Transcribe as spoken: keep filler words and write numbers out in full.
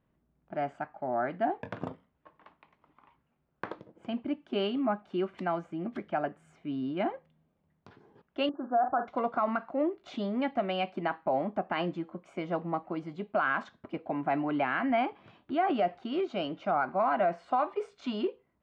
para essa corda. Sempre queimo aqui o finalzinho, porque ela desfia. Quem quiser pode colocar uma continha também aqui na ponta, tá? Indico que seja alguma coisa de plástico, porque como vai molhar, né? E aí, aqui, gente, ó, agora é só vestir